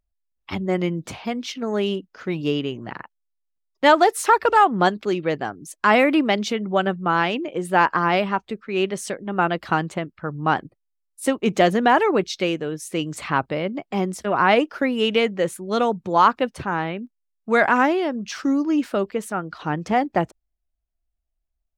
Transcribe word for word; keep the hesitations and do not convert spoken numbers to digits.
and then intentionally creating that. Now let's talk about monthly rhythms. I already mentioned one of mine is that I have to create a certain amount of content per month. So it doesn't matter which day those things happen. And so I created this little block of time where I am truly focused on content that's